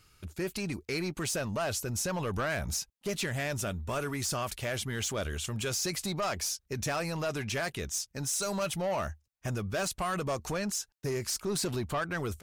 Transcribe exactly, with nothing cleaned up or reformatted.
fifty to eighty percent less than similar brands. Get your hands on buttery soft cashmere sweaters from just sixty bucks, Italian leather jackets, and so much more. And the best part about Quince, they exclusively partner with